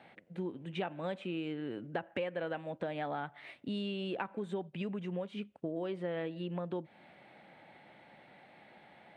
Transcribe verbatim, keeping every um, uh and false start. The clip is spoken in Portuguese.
do, do diamante, da pedra da montanha lá. E acusou Bilbo de um monte de coisa e mandou